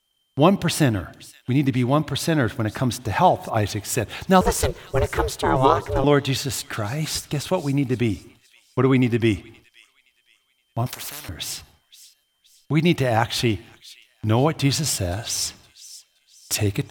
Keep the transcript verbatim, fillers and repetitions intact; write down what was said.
One percenter. We need to be one percenters when it comes to health, Isaac said. Now listen, when it comes to our walk with the Lord Jesus Christ, guess what we need to be? What do we need to be? One percenters. We need to actually know what Jesus says, take it